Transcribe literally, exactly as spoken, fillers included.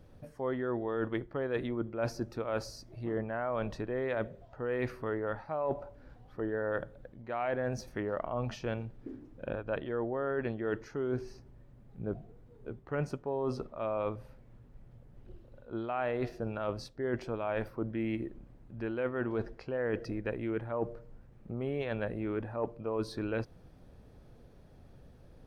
for your word. We pray that you would bless it to us here now and today. I pray for your help, for your guidance, for your unction, uh, that your word and your truth, and the, the principles of life and of spiritual life would be delivered with clarity, that you would help me and that you would help those who listen.